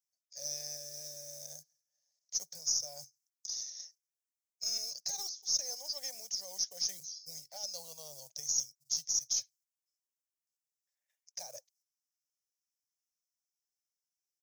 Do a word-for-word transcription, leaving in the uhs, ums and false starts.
É... Deixa eu pensar. Hum, cara, não sei, eu não joguei muitos jogos que eu achei ruim. Ah, não, não, não, não, tem sim. Dixit. Cara,